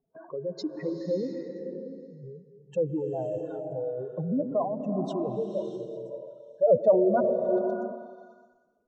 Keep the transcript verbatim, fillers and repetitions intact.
có giá trị thay thế. Cho dù là uh, ông biết rõ Chúa Giêsu ở bên cạnh, thế ở trong mắt